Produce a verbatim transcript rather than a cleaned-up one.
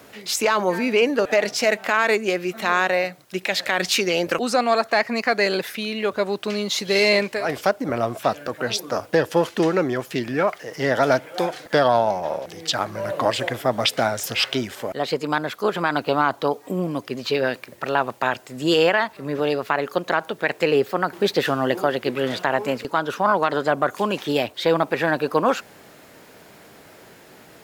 Stiamo vivendo per cercare di evitare di cascarci dentro. Usano la tecnica del figlio che ha avuto un incidente. Ah, infatti me l'hanno fatto questo. Per fortuna mio figlio era a letto, però diciamo è una cosa che fa abbastanza schifo. La settimana scorsa mi hanno chiamato uno che diceva che parlava partiera, che mi voleva fare il contratto per telefono. Queste sono le cose che bisogna stare attenti. Quando suono guardo dal balcone chi è, se è una persona che conosco.